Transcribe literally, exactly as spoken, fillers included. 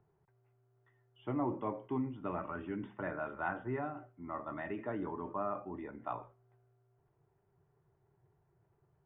Són autòctons de les regions fredes d'Àsia, Nord-amèrica i Europa oriental.